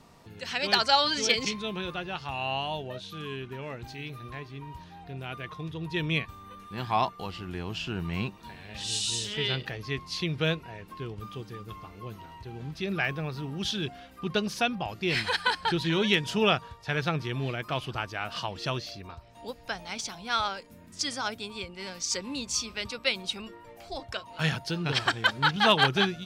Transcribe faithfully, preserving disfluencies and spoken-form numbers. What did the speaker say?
还没打招呼之前，听众朋友大家好，我是刘尔金，很开心跟大家在空中见面。您好，我是刘世明。哎，非常感谢庆芬哎，对我们做这个的访问啊。就我们今天来当然是无事不登三宝殿嘛，就是有演出了才来上节目来告诉大家好消息嘛。我本来想要制造一点点这种神秘气氛，就被你全部破梗了。哎呀，真的，你不知道我这